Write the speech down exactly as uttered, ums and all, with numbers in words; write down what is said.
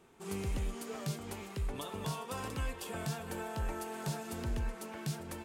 من باور نکردم